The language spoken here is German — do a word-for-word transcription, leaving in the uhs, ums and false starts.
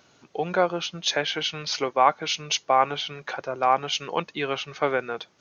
ungarischen, tschechischen, slowakischen, spanischen, katalanischen und irischen verwendet.